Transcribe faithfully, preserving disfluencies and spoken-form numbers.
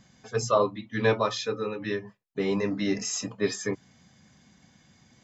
nefes al, bir güne başladığını bir beynin bir sindirsin.